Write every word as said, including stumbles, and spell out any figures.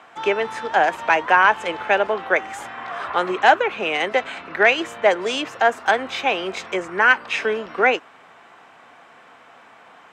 given to us by God's incredible grace. On the other hand, grace that leaves us unchanged is not true grace.